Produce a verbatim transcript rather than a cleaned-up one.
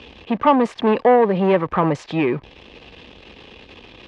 He promised me all that he ever promised you.